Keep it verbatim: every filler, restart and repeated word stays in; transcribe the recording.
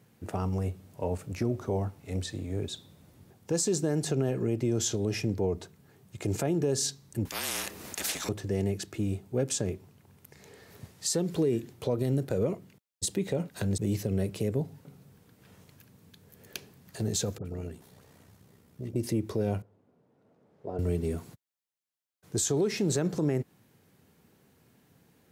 family of dual-core M C Us. This is the Internet Radio Solution Board. You can find this in if you go to the N X P website. Simply plug in the power, speaker and the Ethernet cable, and it's up and running. M P three player, LAN radio. The solution's implemented